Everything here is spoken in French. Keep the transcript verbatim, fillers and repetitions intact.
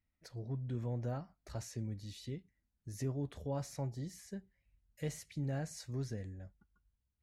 Route de Vanda, tracé modifié, zéro trois, cent dix Espinasse-Vozelle